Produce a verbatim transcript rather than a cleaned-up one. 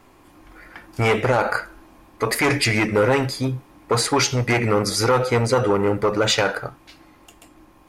Nie brak — potwierdził jednoręki, posłusznie biegnąc wzrokiem za dłonią Podlasiaka.